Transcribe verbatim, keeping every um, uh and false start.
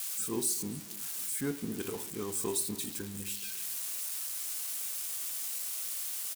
Fürsten führten jedoch ihre Fürstentitel nicht.